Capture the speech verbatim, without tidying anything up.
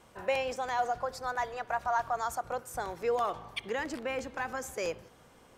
Parabéns, dona Elza, continua na linha para falar com a nossa produção, viu? Ó, grande beijo para você.